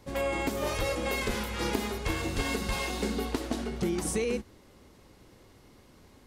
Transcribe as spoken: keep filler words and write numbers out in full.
They say